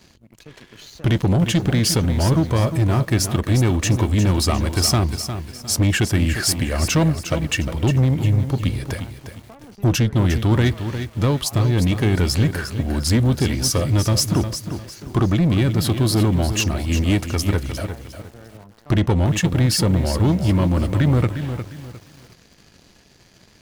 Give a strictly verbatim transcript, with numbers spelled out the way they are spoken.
Pri pomoči pri samomoru pa enake strupene učinkovine vzamete sami. Smešate jih s pijačom ali čim podobnim in popijete. Očitno je torej, da obstaja nekaj razlik v odzivu telesa na ta strup. Problem je, da so to zelo močna in jedka zdravila. Pri pomoči pri samomoru imamo na primer